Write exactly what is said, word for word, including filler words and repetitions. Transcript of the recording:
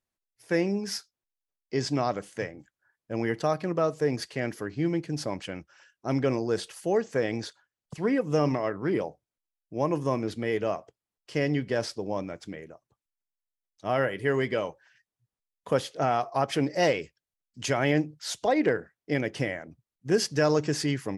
things is not a thing. And we are talking about things canned for human consumption. I'm going to list four things. Three of them are real. One of them is made up. Can you guess the one that's made up? All right, here we go. Question, uh, option A, giant spider in a can. This delicacy from